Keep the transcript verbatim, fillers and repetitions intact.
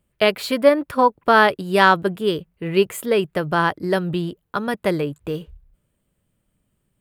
Accident ꯊꯣꯛꯄ ꯌꯥꯕꯒꯤ risk ꯂꯩꯇꯕ ꯂꯝꯕꯤ ꯑꯃꯇ ꯂꯩꯇꯦ꯫